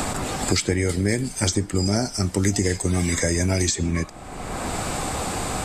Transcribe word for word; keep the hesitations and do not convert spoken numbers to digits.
Posteriorment es diplomà en política econòmica i anàlisi monetària.